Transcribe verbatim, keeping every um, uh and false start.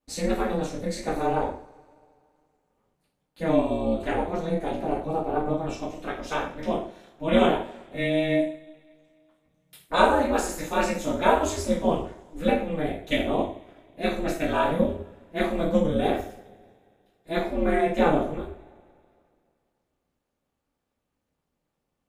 σύννεφα για να σου δείξει καθαρά. Και ο Κιαβακός λέει καλύτερα αρκώδα παρά μπλόκο να σου κόψει τριακόσια. Λοιπόν, πολύ ωραία. Ε, άρα είμαστε στη φάση της οργάνωσης. Λοιπόν, βλέπουμε καιρό, έχουμε στελάριο, έχουμε Google Earth, έχουμε. Τι άλλο έχουμε.